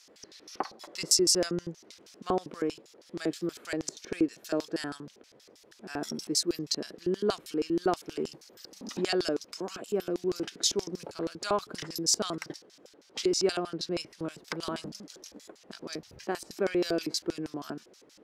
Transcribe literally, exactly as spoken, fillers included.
This is um, mulberry made from a friend's tree that fell down um, this winter. Lovely, lovely yellow, bright yellow wood, extraordinary colour, darkens in the sun. It's yellow underneath where it's been lying that way. That's a very early spoon of mine.